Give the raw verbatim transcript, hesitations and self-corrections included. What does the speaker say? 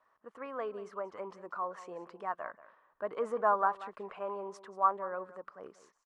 The three ladies went into the Colosseum together, but Isabel left her companions to wander over the place.